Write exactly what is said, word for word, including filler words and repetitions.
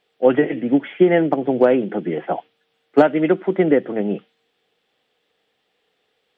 어제 미국 씨엔엔 방송과의 인터뷰에서 블라디미르 푸틴 대통령이